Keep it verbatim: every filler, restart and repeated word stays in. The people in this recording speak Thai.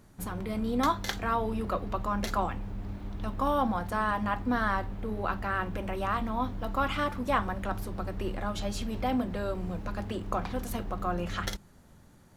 สามเดือนนี้เนาะเราอยู่กับอุปกรณ์ไปก่อนแล้วก็หมอจะนัดมาดูอาการเป็นระยะเนาะแล้วก็ถ้าทุกอย่างมันกลับสู่ปกติเราใช้ชีวิตได้เหมือนเดิมเหมือนปกติก่อนที่เราจะใส่อุปกรณ์เลยค่ะ